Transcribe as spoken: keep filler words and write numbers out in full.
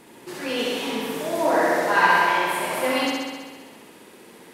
three, and four, five, and six. Then we